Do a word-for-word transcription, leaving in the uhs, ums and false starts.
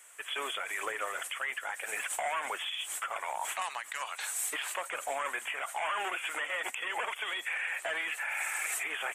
suicide. He laid on a train track, and his arm was cut off. Oh, my God. His fucking arm. It's an armless man came up to me, and he's he's like,